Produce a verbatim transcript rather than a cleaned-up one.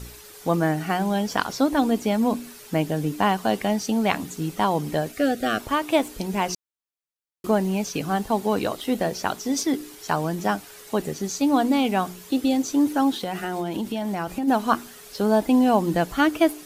我们韩文小书童的节目每个礼拜会更新两集到我们的各大 Podcast 平台。如果你也喜欢透过有趣的小知识、小文章或者是新闻内容，一边轻松学韩文一边聊天的话，除了订阅我们的 Podcast